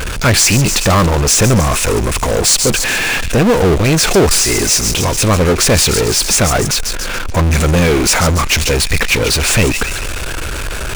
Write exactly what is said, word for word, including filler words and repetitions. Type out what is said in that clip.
I've seen it done on a cinema film, of course, but there were always horses and lots of other accessories besides. One never knows how much of those pictures are fake.